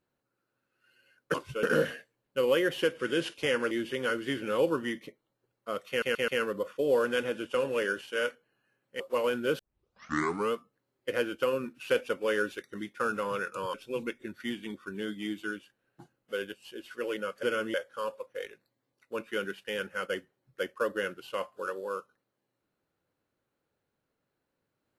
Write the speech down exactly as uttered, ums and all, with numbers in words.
So the layer set for this camera using, I was using an overview ca uh, cam cam camera before, and then has its own layer set. And, well, in this camera, it has its own sets of layers that can be turned on and off. It's a little bit confusing for new users, but it's, it's really not that, I mean, that complicated once you understand how they, they program the software to work.